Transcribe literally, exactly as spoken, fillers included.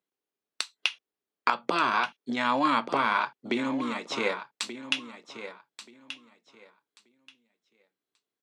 Apar nyawango apar bino mia acel.